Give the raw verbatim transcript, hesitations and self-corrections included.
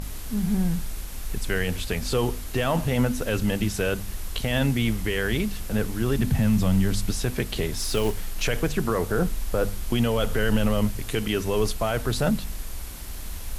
Mm-hmm. It's very interesting. So down payments, as Mindy said, can be varied, and it really depends on your specific case. So check with your broker, but we know at bare minimum it could be as low as five percent.